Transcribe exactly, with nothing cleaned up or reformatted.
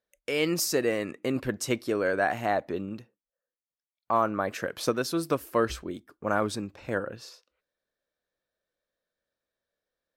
incident in particular that happened on my trip. So this was the first week when I was in Paris.